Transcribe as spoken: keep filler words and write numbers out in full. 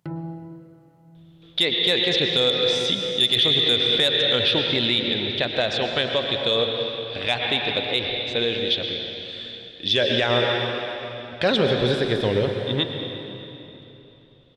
Qu'est-ce que tu as, si il y a quelque chose que tu as fait, un show télé, une captation, peu importe que tu as raté, que tu as fait, hey, celle-là, je l'ai échappé. Il y a, il y a un... Quand je me fais poser cette question-là, mm-hmm.